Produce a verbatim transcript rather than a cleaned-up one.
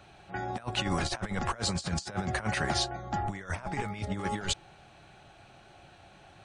L Q is having a presence in seven countries. We are happy to meet you at yours.